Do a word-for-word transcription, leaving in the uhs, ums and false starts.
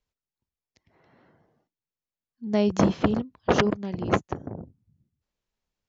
найди фильм журналист